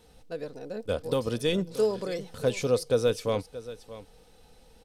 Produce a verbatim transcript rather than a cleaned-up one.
Наверное, да? Да. Вот. Добрый день. Добрый. Хочу рассказать вам